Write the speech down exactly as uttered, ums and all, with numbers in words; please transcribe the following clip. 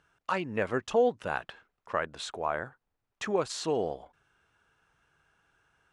"I never told that," cried the squire, "to a soul."